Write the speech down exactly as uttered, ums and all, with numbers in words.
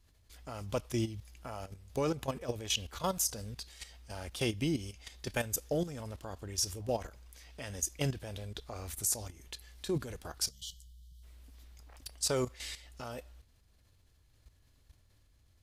Uh, but the uh, boiling point elevation constant, uh, K B, depends only on the properties of the water and is independent of the solute, to a good approximation. So uh,